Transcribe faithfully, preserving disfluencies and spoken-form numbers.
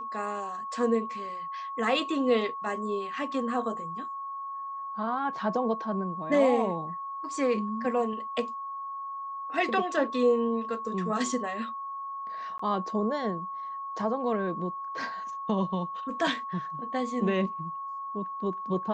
그러니까 저는 그 라이딩을 많이 하긴 하거든요. 아, 자전거 타는 네. 거요? 혹시 음. 그런 액 액티비티? 활동적인 것도 음. 좋아하시나요? 아, 저는 자전거를 못 타서 못 타 못 타시는 네. 못 못 못 타